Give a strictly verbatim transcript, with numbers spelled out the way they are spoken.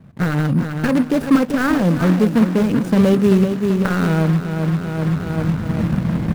Um, I would give my time or different things. So maybe, maybe, um, um, um, um